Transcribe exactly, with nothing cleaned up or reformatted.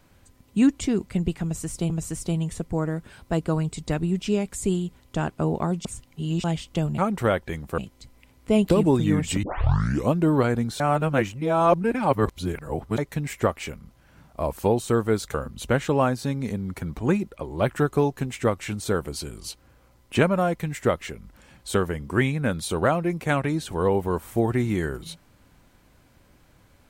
You too can become a, sustain, a sustaining supporter by going to w g x c dot org slash donate. Contracting for Thank you W G for your support. Underwriting Construction, a full-service firm specializing in complete electrical construction services. Gemini Construction, serving Greene and surrounding counties for over forty years.